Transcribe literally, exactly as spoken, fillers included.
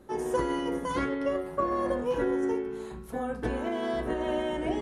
I say thank you for the music, for giving it.